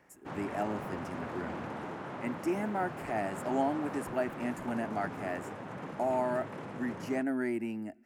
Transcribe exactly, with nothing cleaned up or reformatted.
the elephant in the room. And Dan Marquez, along with his wife Antoinette Marquez, are regenerating